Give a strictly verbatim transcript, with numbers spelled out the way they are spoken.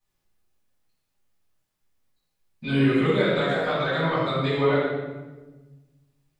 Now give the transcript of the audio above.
No, yo creo que ataca, atacan bastante igual.